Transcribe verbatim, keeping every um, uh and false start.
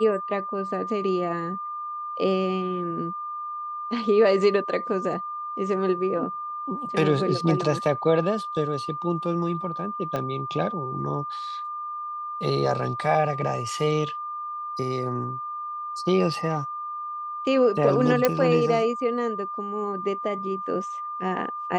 Y otra cosa sería, em, iba a decir otra cosa y se me olvidó, se Pero me es, fue la es mientras paloma. te acuerdas, pero ese punto es muy importante también, claro, uno eh, arrancar, agradecer, em, sí, o sea, Sí, u- pu- uno le realmente son puede ir esas, adicionando como detallitos a, a